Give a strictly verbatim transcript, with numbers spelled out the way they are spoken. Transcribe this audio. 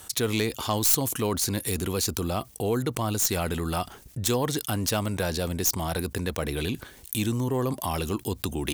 മാഞ്ചസ്റ്ററിലെ house of ലോർഡ്സിന് എതിർവശത്തുള്ള old palace യാർഡിലുള്ള George അഞ്ചാമൻ രാജാവിൻ്റെ സ്മാരകത്തിൻ്റെ പടികളിൽ ഇരുന്നൂറോളം ആളുകൾ ഒത്തുകൂടി.